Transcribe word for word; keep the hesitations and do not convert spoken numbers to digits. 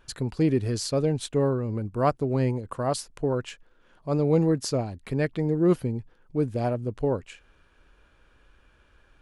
completed his southern storeroom and brought the wing across the porch on the windward side, connecting the roofing with that of the porch.